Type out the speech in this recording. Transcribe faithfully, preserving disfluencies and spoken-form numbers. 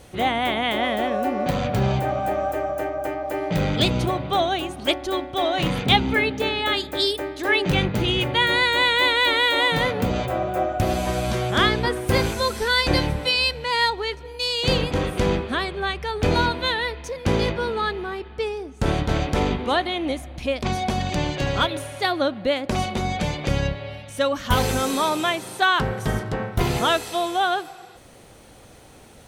Them. Little boys, little boys, every day I eat, drink, and pee them. I'm a simple kind of female with needs. I'd like a lover to nibble on my biz. But in this pit, I'm celibate. So how come all my socks are full of